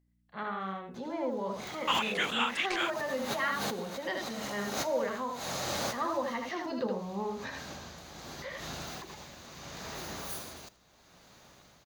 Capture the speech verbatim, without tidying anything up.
嗯，因为我看眼睛看过那个家谱，真的是很厚，然后然后我还看不懂。